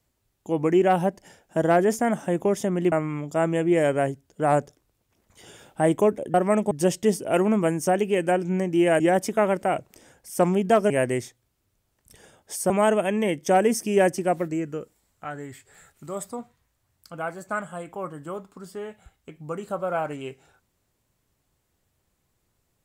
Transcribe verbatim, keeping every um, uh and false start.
को बड़ी राहत। राजस्थान हाईकोर्ट से मिली कामयाबी राहत। हाईकोर्ट अरवण को जस्टिस अरुण बंसाली की अदालत ने दिया याचिकाकर्ता संविदा का आदेश। समारोह अन्य चालीस की याचिका पर दिए दो आदेश। दोस्तों, राजस्थान हाईकोर्ट जोधपुर से एक बड़ी खबर आ रही है।